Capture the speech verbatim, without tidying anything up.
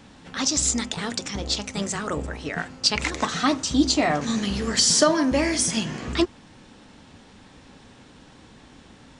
I just snuck out to kind of check things out over here. Check out the hot teacher. Mama, you are so embarrassing. I'm